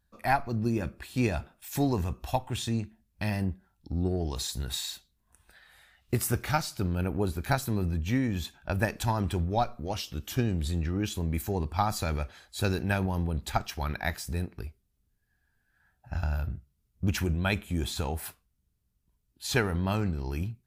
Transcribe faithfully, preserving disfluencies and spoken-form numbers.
outwardly appear full of hypocrisy and lawlessness. It's the custom, and it was the custom of the Jews of that time to whitewash the tombs in Jerusalem before the Passover so that no one would touch one accidentally, um, which would make yourself ceremonially